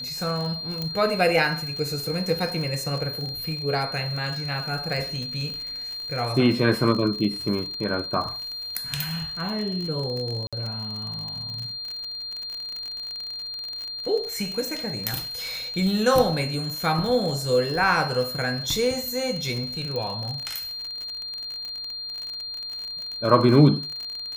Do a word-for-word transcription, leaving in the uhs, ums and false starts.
Ci sono un po' di varianti di questo strumento, infatti me ne sono prefigurata, immaginata tre tipi, però... Sì, ce ne sono tantissimi in realtà. Allora... Uh, sì, questa è carina. Il nome di un famoso ladro francese gentiluomo. Robin Hood.